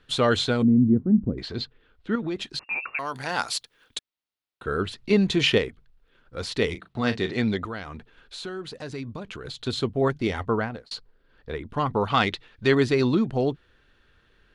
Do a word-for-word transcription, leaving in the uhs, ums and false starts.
are sewn in different places through which are passed curves into shape. A stake planted in the ground serves as a buttress to support the apparatus. At a proper height, there is a loophole